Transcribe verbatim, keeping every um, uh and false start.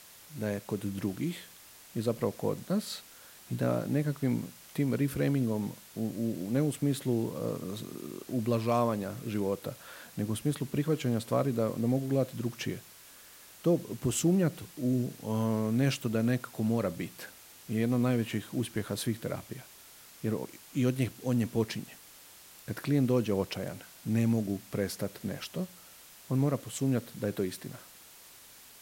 da je kod drugih i zapravo kod nas i da nekakvim tim reframingom, u, u, ne u smislu uh, ublažavanja života, nego u smislu prihvaćanja stvari da, da mogu gledati drugčije. To posumnjati u uh, nešto da nekako mora biti je jedno od najvećih uspjeha svih terapija. Jer i od nje, od nje počinje. Kad klijent dođe očajan, ne mogu prestati nešto, on mora posumnjati da je to istina.